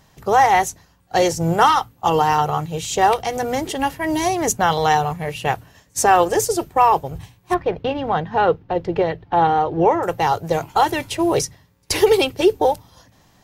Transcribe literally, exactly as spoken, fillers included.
Glass is not allowed on his show, and the mention of her name is not allowed on her show. So this is a problem. How can anyone hope uh, to get uh, word about their other choice? Too many people